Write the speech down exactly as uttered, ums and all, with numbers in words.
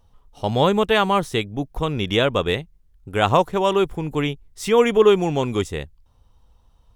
সময়মতে আমাৰ চেকবুকখন নিদিয়াৰ বাবে গ্ৰাহক সেৱালৈ ফোন কৰি চিঞৰিবলৈ মোৰ মন গৈছে।